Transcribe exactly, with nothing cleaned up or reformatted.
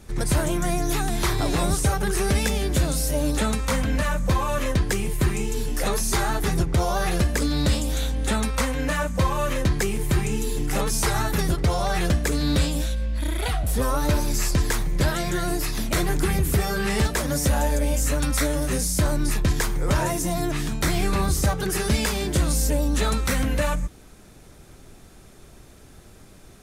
My time ain't lying. I won't stop until the angels sing. Jump in that water, be free. Come south of the border with me. Jump in that water, be free. Come south of the border with me. Flawless diamonds in a green field near Buenos Aires until the sun's rising. We won't stop until the angels sing. Jump in that